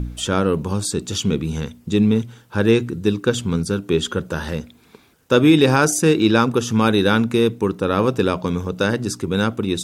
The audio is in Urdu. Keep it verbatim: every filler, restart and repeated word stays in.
شار اور بہت سے چشمے بھی ہیں جن میں ہر ایک دلکش منظر پیش کرتا ہے۔ طبی لحاظ سے ایلام کا شمار ایران کے پرتراوت علاقوں میں ہوتا ہے، جس کی بنا پر یہ